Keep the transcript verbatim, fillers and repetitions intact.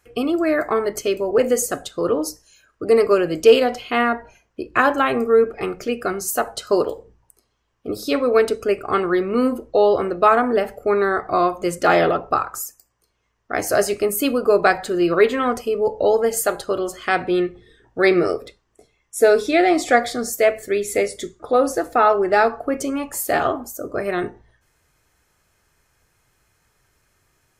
Anywhere on the table with the subtotals, we're going to go to the Data tab, the Outline group, and click on Subtotal. And here we want to click on Remove All on the bottom left corner of this dialog box. Right, so as you can see, we go back to the original table, all the subtotals have been removed. So here the instruction step three says to close the file without quitting Excel. So go ahead and